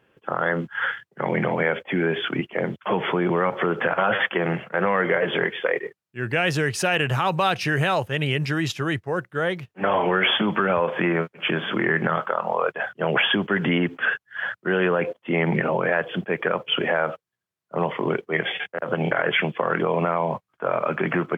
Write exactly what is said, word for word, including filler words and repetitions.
time. You know, we know we have two this weekend. Hopefully we're up for the task, and I know our guys are excited. Your guys are excited. How about your health? Any injuries to report, Greg? No, we're super healthy, which is weird, knock on wood. You know, we're super deep. Really like the team. You know, we had some pickups. We have, I don't know if we, we have seven guys from Fargo now. Uh, a good group of